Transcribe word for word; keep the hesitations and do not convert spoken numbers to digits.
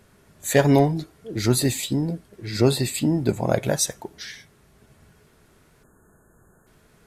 Fernande, Joséphine, Joséphine devant la glace à gauche.